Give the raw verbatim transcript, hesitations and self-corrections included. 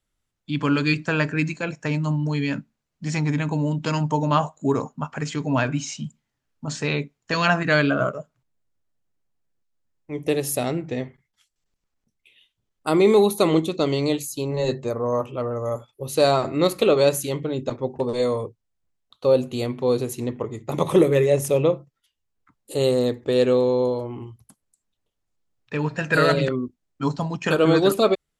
y por lo que he visto en la crítica le está yendo muy bien. Dicen que tiene como un tono un poco más oscuro, más parecido como a D C. No sé, tengo ganas de ir a verla, la verdad. Interesante. A mí me gusta mucho también el cine de terror, la verdad. O sea, no es que lo vea siempre ni tampoco veo todo el tiempo ese cine porque tampoco lo vería solo. Eh, pero, ¿Te gusta el terror? A mí eh, también. Me gustan mucho las pero me películas de gusta terror.